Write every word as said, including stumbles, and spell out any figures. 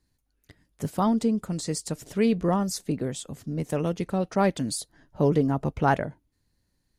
The fountain consists of three bronze figures of mythological Tritons holding up a platter.